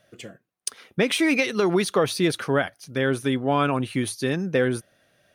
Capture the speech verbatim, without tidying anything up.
return. Make sure you get Luis Garcia's correct. There's the one on Houston. There's